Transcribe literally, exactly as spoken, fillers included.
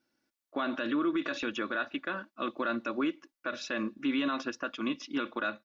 Quant a llur ubicació geogràfica, el quaranta-vuit per cent vivien als Estats Units i el quaranta